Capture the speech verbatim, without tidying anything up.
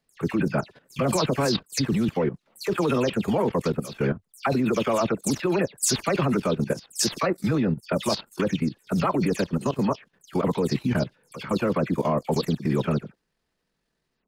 precluded that. But I've got a surprise piece of news for you. If there was an election tomorrow for President of Syria, I believe that Bashar al-Assad would still win it, despite one hundred thousand deaths, despite million uh, plus refugees. And that would be a testament not so much to whatever qualities he had, but to how terrified people are of what seems to be the alternative.